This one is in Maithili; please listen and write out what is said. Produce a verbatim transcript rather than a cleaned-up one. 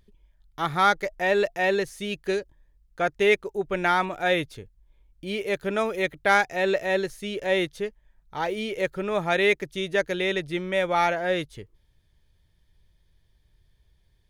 अहाँक एल.एल.सी.क कतेक उपनाम अछि? ई एखनहुँ एकटा एल.एल.सी. अछि आ ई एखनो हरेक चीजक लेल जिम्मेवार अछि।